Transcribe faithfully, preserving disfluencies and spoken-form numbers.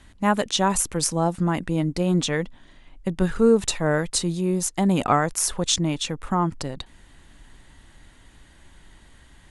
Now that Jasper's love might be endangered, it behooved her to use any arts which nature prompted.